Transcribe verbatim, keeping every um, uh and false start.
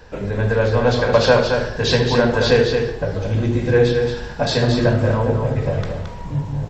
L'increment de les dones que passa de cent quaranta-set el dos mil vint-i-tres a cent setanta-nou aquest any.